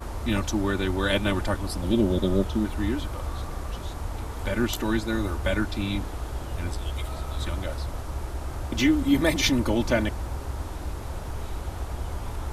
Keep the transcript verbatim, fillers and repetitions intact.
you know, to where they were. Ed and I were talking about this in the video, where they were two or three years ago. It's just better stories there. They're a better team, and it's all because of those young guys. Did you you mentioned goaltending